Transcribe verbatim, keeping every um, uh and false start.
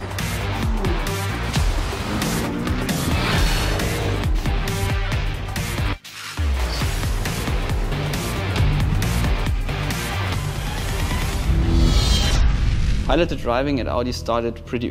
Piloted driving at Audi started pretty